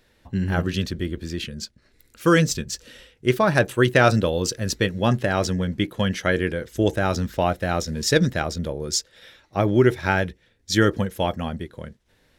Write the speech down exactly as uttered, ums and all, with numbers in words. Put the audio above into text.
mm-hmm. average into bigger positions. For instance, if I had three thousand dollars and spent one thousand dollars when Bitcoin traded at four thousand dollars, five thousand dollars, and seven thousand dollars, I would have had zero point five nine Bitcoin.